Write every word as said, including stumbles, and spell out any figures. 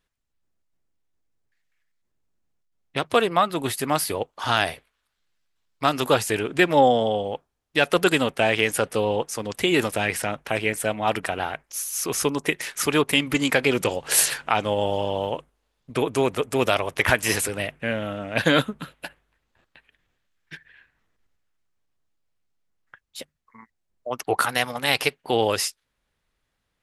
やっぱり満足してますよ。はい。満足はしてる。でも、やった時の大変さと、その手入れの大変さ、大変さもあるから、そ、そのて、それを天秤にかけると、あのーど、どう、どどうだろうって感じですよね。うん。いやお、お金もね、結構し